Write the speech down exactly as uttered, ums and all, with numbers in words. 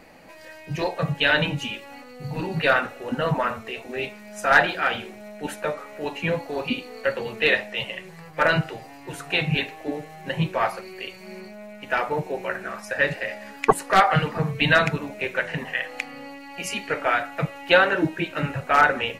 जो अज्ञानी जीव गुरु ज्ञान को न मानते हुए सारी आयु पुस्तक पोथियों को ही टटोलते रहते हैं, परंतु उसके भेद को नहीं पा सकते। किताबों को पढ़ना सहज है, उसका अनुभव बिना गुरु के कठिन है। इसी प्रकार अज्ञान रूपी अंधकार में